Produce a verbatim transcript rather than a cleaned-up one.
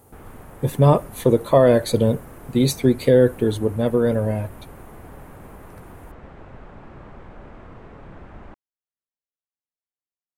If not for the car accident, these three characters would never interact.